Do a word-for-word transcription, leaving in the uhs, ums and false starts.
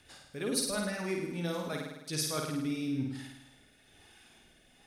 But it was fun, man. We, you know, like just fucking being